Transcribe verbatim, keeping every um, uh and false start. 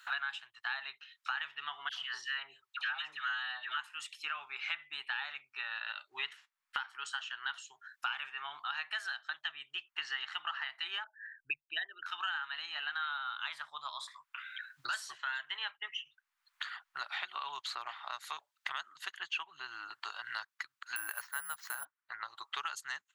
تعبان عشان تتعالج، فعارف دماغه ماشيه ازاي، وتعاملت مع معاه فلوس كتيره وبيحب يتعالج ويدفع فلوس عشان نفسه، فعارف دماغه هكذا. فانت بيديك زي خبره حياتيه بجانب الخبره العمليه اللي انا عايز اخدها اصلا، بس فالدنيا بتمشي. لا حلو قوي بصراحه. ف... كمان فكره شغل ال... انك الاسنان نفسها، انك دكتور اسنان